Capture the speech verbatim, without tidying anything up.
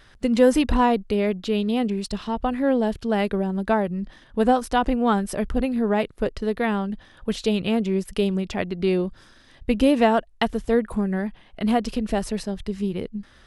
Then Josie Pye dared Jane Andrews to hop on her left leg around the garden, without stopping once or putting her right foot to the ground, which Jane Andrews gamely tried to do, but gave out at the third corner and had to confess herself defeated.